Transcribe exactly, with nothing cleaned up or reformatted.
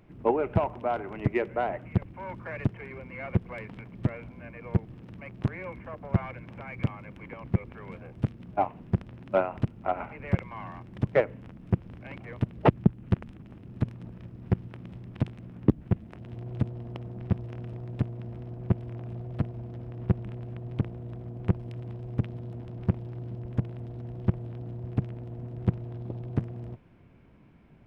Well, we'll talk about it when you get back. Yeah, full credit to you in the other place, Mister President, and it'll make real trouble out in Saigon if we don't go through with it. Oh, well, uh... I'll be there tomorrow. Okay. Thank you.